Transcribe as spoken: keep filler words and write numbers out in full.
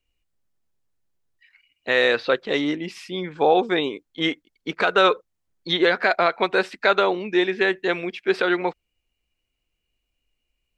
É, só que aí eles se envolvem e, e cada. E aca- acontece que cada um deles é, é muito especial de alguma